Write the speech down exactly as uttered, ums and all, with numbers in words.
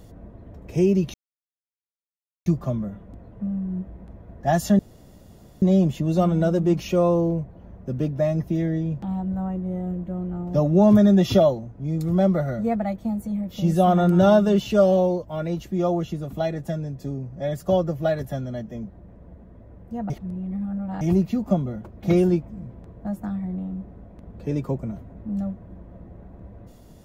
Katie Cucumber. Mm. That's her name. She was on another big show, The Big Bang Theory. I have no idea. Don't know. The woman in the show. You remember her? Yeah, but I can't see her face. She's on another show on H B O where she's a flight attendant too. And it's called The Flight Attendant, I think. Yeah, but Kaylee Cucumber. Kaylee. That's not her name. Kaylee Coconut. Nope.